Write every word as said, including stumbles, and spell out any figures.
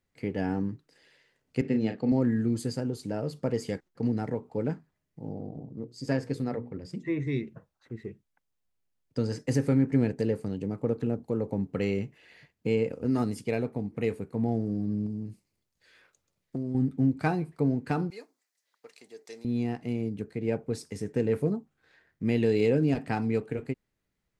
que era, que tenía como luces a los lados, parecía como una rocola, o si sabes qué es una rocola, ¿sí? Sí, sí, sí, sí. Entonces, ese fue mi primer teléfono. Yo me acuerdo que lo, lo compré, eh, no, ni siquiera lo compré, fue como un, un, un can- como un cambio, porque yo tenía, eh, yo quería pues ese teléfono, me lo dieron y a cambio creo que